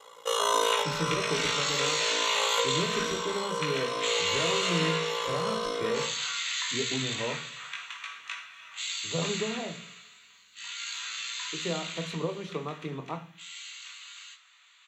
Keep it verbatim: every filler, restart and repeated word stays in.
tisíc rokov, to znamená, že niečo, čo teraz je veľmi krátke, je u neho veľmi dlhé. Viete, ja tak som rozmýšľal nad tým,